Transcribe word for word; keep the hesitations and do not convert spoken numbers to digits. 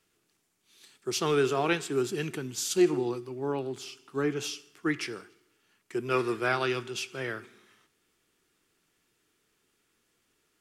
For some of his audience, it was inconceivable that the world's greatest preacher could know the valley of despair.